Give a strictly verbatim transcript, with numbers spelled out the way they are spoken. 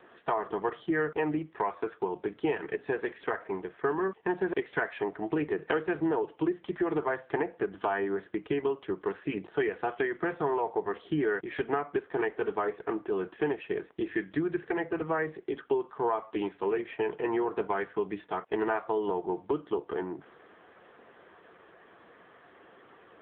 Start over here and the process will begin. It says extracting the firmware and it says extraction completed. Now it says note, please keep your device connected via U S B cable to proceed. So yes, after you press unlock over here, you should not disconnect the device until it finishes. If you do disconnect the device, it will corrupt the installation and your device will be stuck in an Apple logo boot loop. And